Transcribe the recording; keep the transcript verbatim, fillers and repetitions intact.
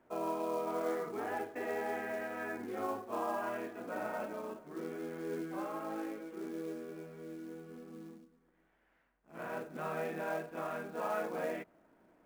For with him you'll fight the battle through, fight through. At night, at times I wake.